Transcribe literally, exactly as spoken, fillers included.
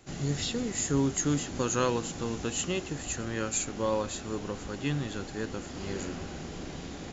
Я все еще учусь, пожалуйста, уточните, в чем я ошибалась, выбрав один из ответов ниже.